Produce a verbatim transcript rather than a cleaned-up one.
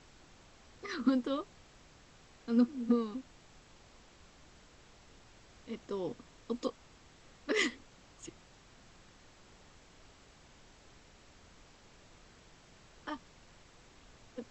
本当？あの、もう、えっと、おと、あ、